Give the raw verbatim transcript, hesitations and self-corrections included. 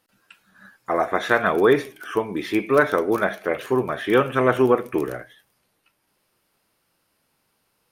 A la façana oest són visibles algunes transformacions a les obertures.